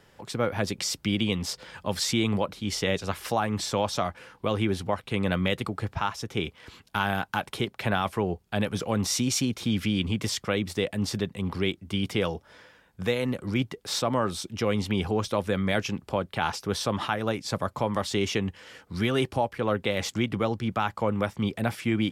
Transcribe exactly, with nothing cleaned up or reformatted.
talks about his experience of seeing what he says as a flying saucer while he was working in a medical capacity uh, at Cape Canaveral, and it was on C C T V, and he describes the incident in great detail. Then Reid Summers joins me, host of the Emergent podcast, with some highlights of our conversation. Really popular guest. Reid will be back on with me in a few weeks.